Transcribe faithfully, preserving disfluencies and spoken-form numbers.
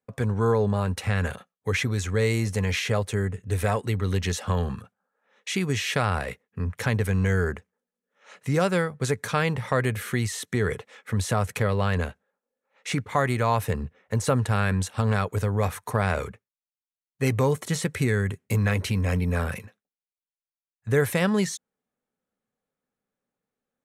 up in rural Montana, where she was raised in a sheltered, devoutly religious home. She was shy and kind of a nerd. The other was a kind-hearted free spirit from South Carolina. She partied often and sometimes hung out with a rough crowd. They both disappeared in nineteen ninety-nine. Their families